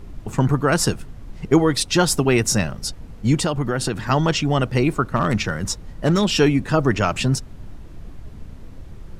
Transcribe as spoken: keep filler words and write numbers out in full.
from Progressive. It works just the way it sounds. You tell Progressive how much you want to pay for car insurance, and they'll show you coverage options